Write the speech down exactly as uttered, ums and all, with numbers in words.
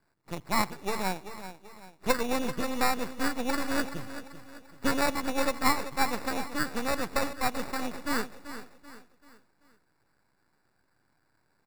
Because prophet would have heard a word seen by the Spirit, but would have listened. To never the word of God by the same Spirit, to never faith by the same Spirit.